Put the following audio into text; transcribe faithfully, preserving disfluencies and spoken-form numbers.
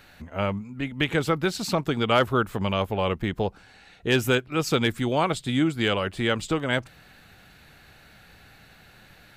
Um, be, because this is something that I've heard from an awful lot of people, is that, listen, if you want us to use the L R T, I'm still going to have to